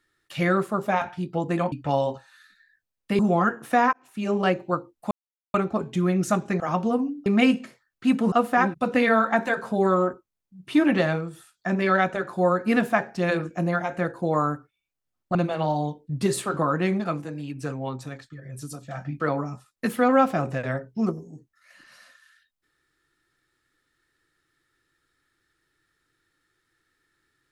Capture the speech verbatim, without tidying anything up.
care for fat people. They don't people they who aren't fat feel like we're quote unquote doing something problem. They make people of fat, but they are at their core punitive, and they are at their core ineffective, and they're at their core fundamental disregarding of the needs and wants and experiences of fat people. Real rough. It's real rough out there. Ooh.